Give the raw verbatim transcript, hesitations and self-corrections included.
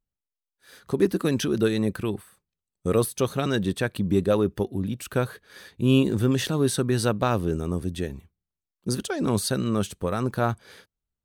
Kobiety kończyły dojenie krów. Rozczochrane dzieciaki biegały po uliczkach i wymyślały sobie zabawy na nowy dzień. Zwyczajną senność poranka